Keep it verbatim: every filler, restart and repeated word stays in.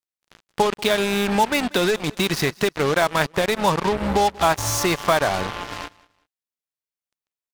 porque al momento de emitirse este programa estaremos rumbo a Sefarad.